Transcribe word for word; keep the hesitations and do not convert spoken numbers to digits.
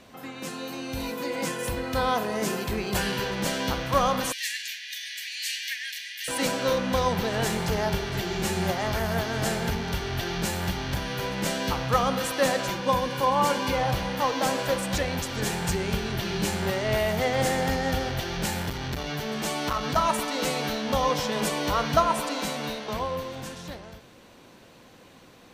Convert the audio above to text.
Not a dream. I promise single moment at the end. I promise that you won't forget how life has changed the day we met. I'm lost in emotion, I'm lost in